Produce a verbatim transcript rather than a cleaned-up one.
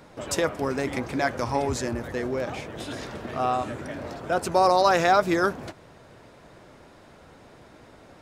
Tip where they can connect the hose in if they wish. Um, that's about all I have here.